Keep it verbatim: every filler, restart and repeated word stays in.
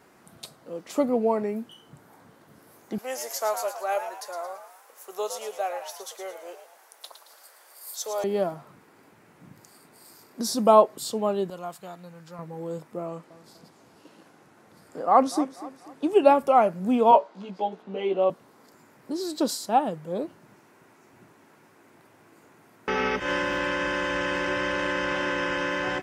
Uh, trigger warning. The music sounds like Lavender Town, for those of you that are still scared of it. So, uh, yeah. This is about somebody that I've gotten in a drama with, bro. And honestly, even after I, we all, we both made up, this is just sad, man.